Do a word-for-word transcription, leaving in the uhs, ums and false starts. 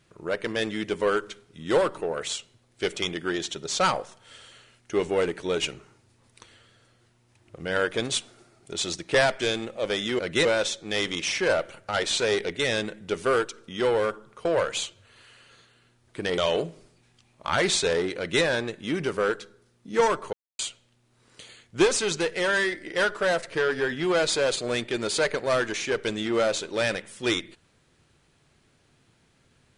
Recommend you divert your course fifteen degrees to the south to avoid a collision. Americans, this is the captain of a U S Navy ship. I say again, divert your course. Canadian, no. I say again, you divert your course. This is the air, aircraft carrier U S S Lincoln, the second largest ship in the U S Atlantic Fleet.